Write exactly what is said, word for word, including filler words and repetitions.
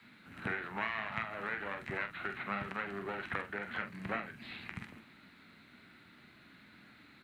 There's a mile-high radar gap, so it's not maybe we better start doing something about it.